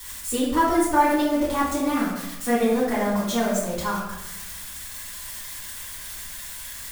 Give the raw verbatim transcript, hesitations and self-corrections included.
See, Papa's bargaining with the captain now, for they look at Uncle Joe as they talk.